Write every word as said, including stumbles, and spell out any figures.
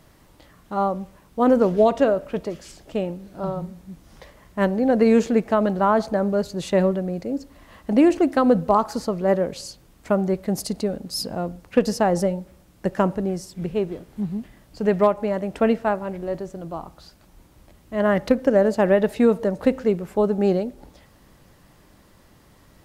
Um, one of the water critics came, um, mm-hmm. and you know, they usually come in large numbers to the shareholder meetings, and they usually come with boxes of letters from their constituents uh, criticizing the company's behavior. Mm-hmm. So they brought me, I think, twenty-five hundred letters in a box. And I took the letters, I read a few of them quickly before the meeting.